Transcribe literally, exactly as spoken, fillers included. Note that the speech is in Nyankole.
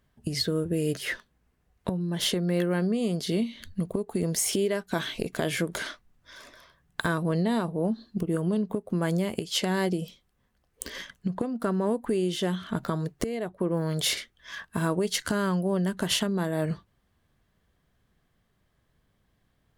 eizooba eryo. Omu mashemererwa mingi nikwo kwimusa iraka ekajuga. Aho naaho buri omwe nikwe kumanya ekyari. Nikwe mukama we kwija akamuteera kurungi ahabw'ekikango n'akashamararo.